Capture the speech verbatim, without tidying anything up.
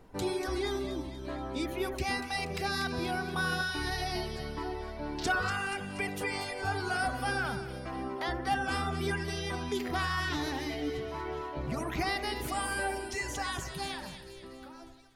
Kill you if you can't make up your mind. Torn between the lover and the love you leave behind. You're headed for disaster.